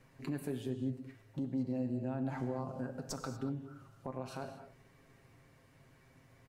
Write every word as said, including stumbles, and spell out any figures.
نفس جديد لبلادنا نحو التقدم والرخاء.